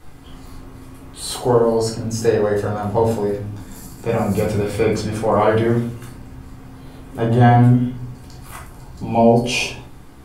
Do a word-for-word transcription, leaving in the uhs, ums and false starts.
squirrels can stay away from them. Hopefully they don't get to the figs before I do. Again, mulch